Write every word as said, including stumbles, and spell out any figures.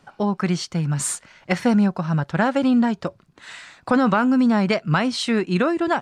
お送りしています エフエム 横浜トラベリンライト。この番組内で毎週いろいろな